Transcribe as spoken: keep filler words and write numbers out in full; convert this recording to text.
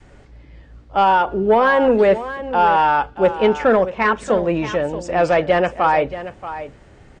Uh, one with, uh, with internal capsule lesions as identified